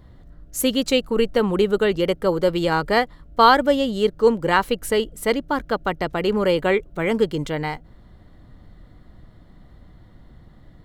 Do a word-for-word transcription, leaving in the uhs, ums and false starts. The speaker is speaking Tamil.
சிகிச்சை குறித்த முடிவுகள் எடுக்க உதவியாக பார்வையை ஈர்க்கும் கிராபிக்ஸை சரிபார்க்கப்பட்ட படிமுறைகள் வழங்குகின்றன.